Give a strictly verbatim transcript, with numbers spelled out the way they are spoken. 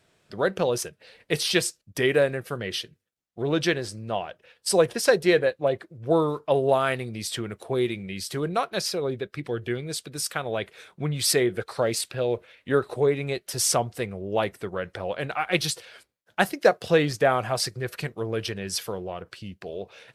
The red pill isn't. It's just data and information. Religion is not. So like this idea that like we're aligning these two and equating these two, and not necessarily that people are doing this, but this is kind of like when you say the Christ pill, you're equating it to something like the red pill. And I, I just, I think that plays down how significant religion is for a lot of people.